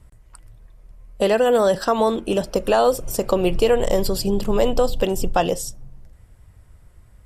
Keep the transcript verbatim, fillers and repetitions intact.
El órgano de Hammond y los teclados se convirtieron en sus instrumentos principales.